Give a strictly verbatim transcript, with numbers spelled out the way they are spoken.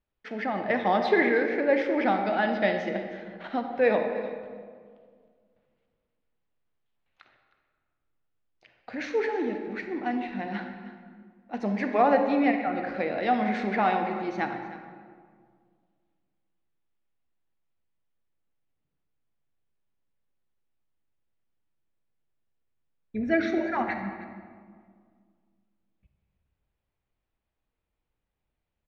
树上的，哎，好像确实是在树上更安全一些。对哦，可是树上也不是那么安全呀。啊，总之不要在地面上就可以了，要么是树上，要么是地下。你们在树上是吗？